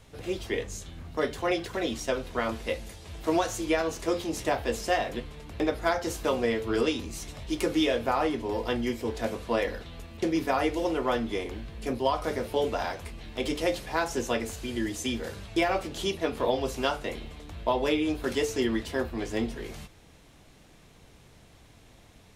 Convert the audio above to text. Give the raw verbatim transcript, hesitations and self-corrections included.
Patriots for a twenty twenty seventh round pick. From what Seattle's coaching staff has said, and the practice film they have released, he could be a valuable, unusual type of player. He can be valuable in the run game, can block like a fullback, and can catch passes like a speedy receiver. Seattle could keep him for almost nothing, while waiting for Dissly to return from his injury.